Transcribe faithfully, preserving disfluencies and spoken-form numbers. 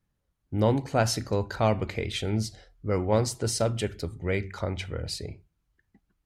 Non-classical carbocations were once the subject of great controversy.